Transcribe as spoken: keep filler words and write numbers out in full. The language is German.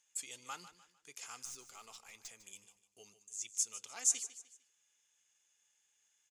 Für ihren Mann bekam sie sogar noch einen Termin um siebzehn Uhr dreißig.